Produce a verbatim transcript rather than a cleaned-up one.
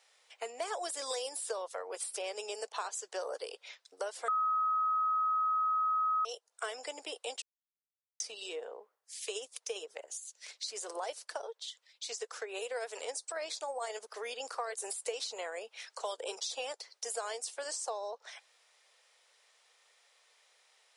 And that was Elaine Silver with Standing in the Possibility. Love her. I'm going to be introducing to you Faith Davis. She's a life coach. She's the creator of an inspirational line of greeting cards and stationery called Enchant Designs for the Soul.